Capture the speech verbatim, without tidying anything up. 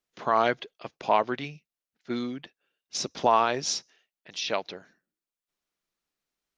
deprived of poverty, food, supplies, and shelter.